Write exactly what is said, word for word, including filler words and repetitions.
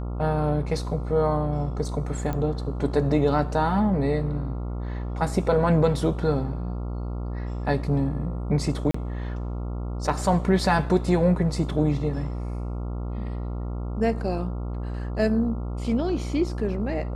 Euh, qu'est-ce qu'on peut, euh, qu'est-ce qu'on peut faire d'autre? Peut-être des gratins, mais euh, principalement une bonne soupe euh, avec une, une citrouille. Ça ressemble plus à un potiron qu'une citrouille, je dirais. D'accord. Euh, sinon, ici, ce que je mets